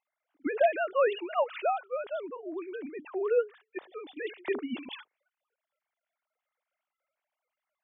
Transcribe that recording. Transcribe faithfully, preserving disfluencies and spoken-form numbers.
Mit einer solchen Aufschlagwörtern beruhenden Methode ist uns nicht gedient.